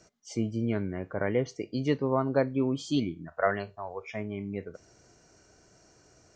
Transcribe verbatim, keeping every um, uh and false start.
Соединенное Королевство идет в авангарде усилий, направленных на улучшение методов